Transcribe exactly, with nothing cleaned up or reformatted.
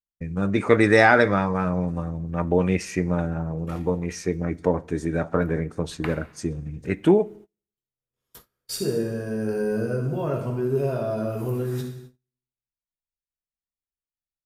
Non dico l'ideale, ma, ma una, una buonissima, una buonissima ipotesi da prendere in considerazione. E tu? Sì, è buona come idea, non